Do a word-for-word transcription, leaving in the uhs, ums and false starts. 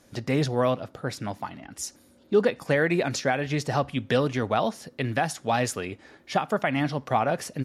today's world of personal finance. You'll get clarity on strategies to help you build your wealth, invest wisely, shop for financial products, and